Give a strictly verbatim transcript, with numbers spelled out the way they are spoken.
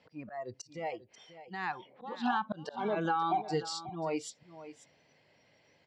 talking about it today. Now, what happened and how long did Noise